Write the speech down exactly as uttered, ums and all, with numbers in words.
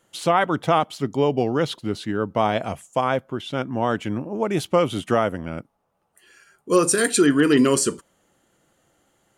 Cyber tops the global risk this year by a five percent margin. What do you suppose is driving that? Well, it's actually really no surprise.